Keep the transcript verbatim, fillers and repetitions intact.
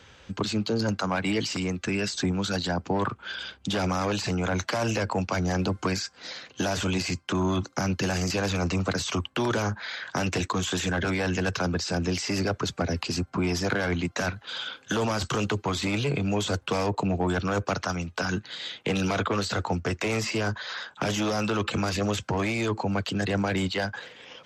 por ciento en Santa María. El siguiente día estuvimos allá por llamado del señor alcalde, acompañando pues la solicitud ante la Agencia Nacional de Infraestructura, ante el concesionario vial de la transversal del Cisga, pues para que se pudiese rehabilitar lo más pronto posible. Hemos actuado como gobierno departamental en el marco de nuestra competencia, ayudando lo que más hemos podido con maquinaria amarilla